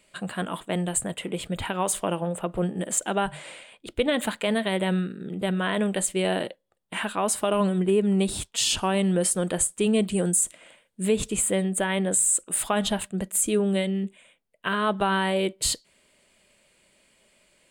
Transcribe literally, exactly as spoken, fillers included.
machen kann, auch wenn das natürlich mit Herausforderungen verbunden ist. Aber ich bin einfach generell der, der Meinung, dass wir Herausforderungen im Leben nicht scheuen müssen und dass Dinge, die uns wichtig sind, seien es Freundschaften, Beziehungen, Arbeit,